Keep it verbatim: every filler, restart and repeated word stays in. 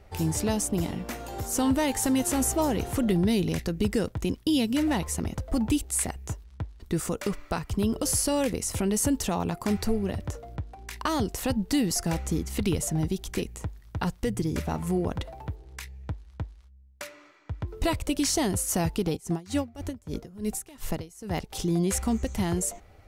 Lösningar. Som verksamhetsansvarig får du möjlighet att bygga upp din egen verksamhet på ditt sätt. Du får uppbackning och service från det centrala kontoret. Allt för att du ska ha tid för det som är viktigt, att bedriva vård. Praktikertjänst söker dig som har jobbat en tid och hunnit skaffa dig såväl klinisk kompetens